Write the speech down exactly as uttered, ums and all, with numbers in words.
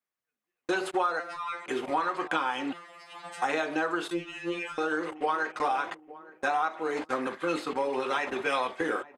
This water clock is one of a kind. I have never seen any other water clock that operates on the principle that I develop here.